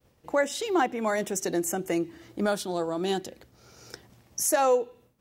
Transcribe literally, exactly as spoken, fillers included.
where she might be more interested in something emotional or romantic. So